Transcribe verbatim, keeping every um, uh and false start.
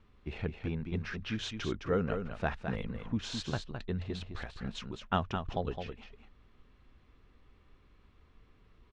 He had been introduced to a grown-up fat name who slept in his presence without apology.